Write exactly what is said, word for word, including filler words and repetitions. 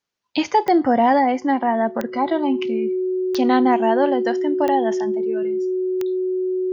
Esta temporada es narrada por Caroline Craig, quien ha narrado las dos temporadas anteriores.